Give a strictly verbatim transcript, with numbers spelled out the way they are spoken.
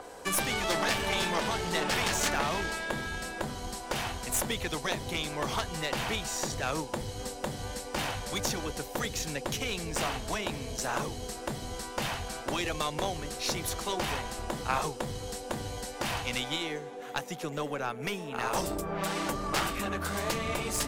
And speak of the rap game, we're hunting that beast out. And speak of the rap game, we're hunting that beast out. We chill with the freaks and the kings on wings out. Wait a my moment, sheep's clothing out. In a year, I think you'll know what I mean out. I'm kinda crazy.